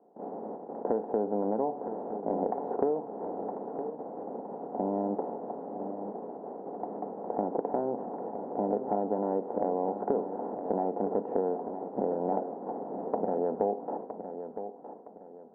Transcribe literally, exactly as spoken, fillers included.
Cursor is in the middle, and hit screw, and turn up the turns, and it kind of generates a little screw. So now you can put your, your nut, or your bolt,